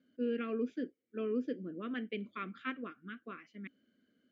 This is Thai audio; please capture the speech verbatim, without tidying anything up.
คือเรารู้สึก เรารู้สึกเหมือนว่ามันเป็นความคาดหวังมากกว่า ใช่ไหม?